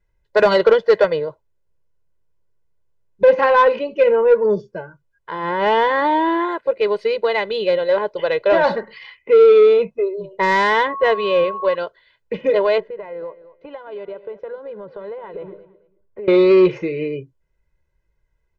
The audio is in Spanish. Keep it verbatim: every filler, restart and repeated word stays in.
Pero en el crush de tu amigo. Besar a alguien que no me gusta. Ah, porque vos sois buena amiga y no le vas a tumbar el crush. Sí, sí. Ah, está bien. Bueno, te voy a decir algo. Si la mayoría piensa lo mismo, son leales. Sí, sí.